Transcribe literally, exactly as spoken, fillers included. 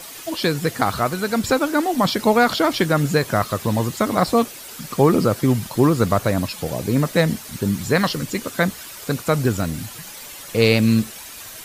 או שזה ככה, וזה גם בסדר גמור, מה שקורה עכשיו, שגם זה ככה, כלומר, זה צריך לעשות, קראו לזה אפילו, קראו לזה בת הים השחורה, ואם אתם, זה מה שמציג לכם, אתם קצת גזענים.